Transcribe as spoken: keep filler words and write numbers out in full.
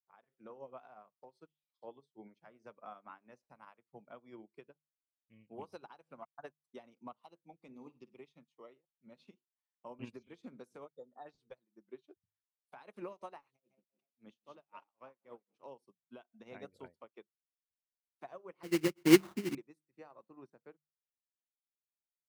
عارف اللي هو بقى فاصل خالص ومش عايز أبقى مع الناس أنا عارفهم أوي وكده، إمم، إمم. وواصل عارف لمرحلة يعني مرحلة ممكن نقول depression شوية ماشي، هو مش إمم. depression بس هو كان أشبه لdepression فعارف اللي هو طالع هادي مش طالع أغيّر جو مش قاصد، لأ ده هي جات أيوه، أيوه. صُدفة كده. فأول حاجة جات في هيبتي لبست فيها على طول وسافرت.